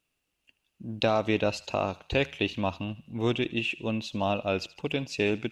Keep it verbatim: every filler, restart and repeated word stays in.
Da wir das tagtäglich machen, würde ich uns mal als potenziell